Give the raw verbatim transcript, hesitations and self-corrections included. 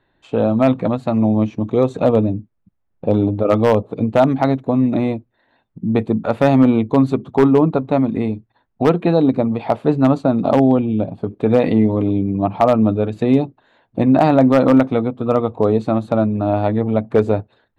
مش مالكة مثلا ومش مقياس أبدا الدرجات. أنت أهم حاجة تكون إيه، بتبقى فاهم الكونسبت كله وأنت بتعمل إيه. وغير كده اللي كان بيحفزنا مثلا الأول في ابتدائي والمرحلة المدرسية، إن أهلك بقى يقولك لو جبت درجة كويسة مثلا هجيب لك كذا،